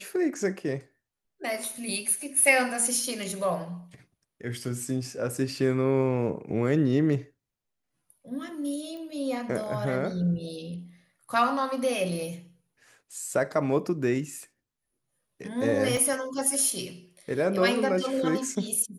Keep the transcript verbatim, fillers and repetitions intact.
Netflix aqui. Netflix, o que que você anda assistindo de bom? Eu estou assis- assistindo um anime. Um anime, adoro Aham. anime. Qual é o nome dele? Sakamoto Days. Hum, É, esse eu nunca assisti. ele é Eu novo no ainda tô no One Netflix. Piece.